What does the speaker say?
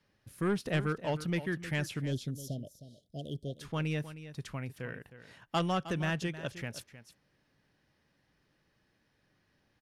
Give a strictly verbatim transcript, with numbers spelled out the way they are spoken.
First ever Ultimaker Transformation Summit on April twentieth to twenty-third. Unlock the magic of transformation.